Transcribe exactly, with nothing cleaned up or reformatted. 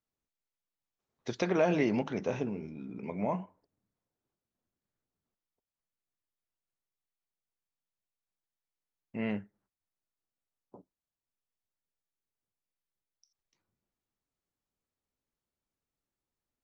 تفتكر الاهلي ممكن يتأهل من المجموعة؟ امم.